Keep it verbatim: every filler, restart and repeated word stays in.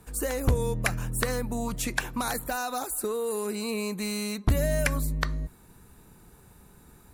sem roupa, sem boot, mas tava sorrindo. E Deus